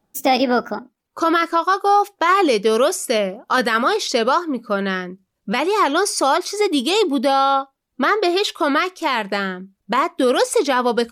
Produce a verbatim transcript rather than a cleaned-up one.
داری بکن. کمک آقا گفت بله درسته، آدما اشتباه میکنن، ولی الان سوال چیز دیگه ای بودا. من بهش کمک کردم، بعد درست جواب